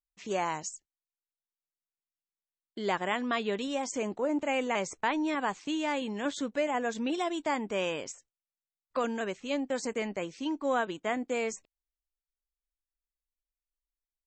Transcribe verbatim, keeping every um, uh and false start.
Fias. La gran mayoría se encuentra en la España vacía y no supera los mil habitantes. Con novecientos setenta y cinco habitantes,